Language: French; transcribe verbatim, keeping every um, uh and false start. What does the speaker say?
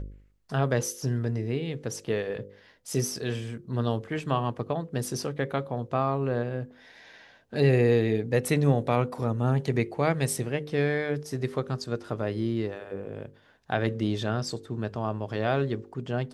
Ah ben c'est une bonne idée parce que c'est je- moi non plus je m'en rends pas compte, mais c'est sûr que quand on parle euh, euh, ben tu sais nous on parle couramment québécois, mais c'est vrai que tu sais des fois quand tu vas travailler euh, avec des gens, surtout mettons à Montréal, il y a beaucoup de gens